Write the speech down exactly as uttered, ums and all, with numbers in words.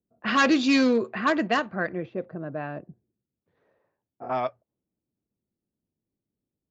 How did you how did that partnership come about? Uh